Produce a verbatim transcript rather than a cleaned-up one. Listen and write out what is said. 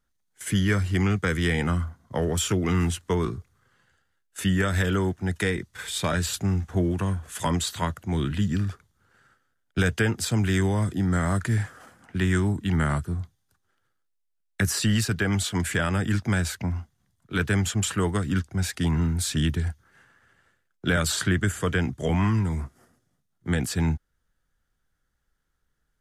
Fire himmelbavianer over solens båd. Fire halvåbne gab, seksten poter fremstrakt mod livet. Lad den, som lever i mørke, leve i mørket. At sige sig dem, som fjerner iltmasken, lad dem, som slukker iltmaskinen, sige det. Lad os slippe for den brummen nu, mens en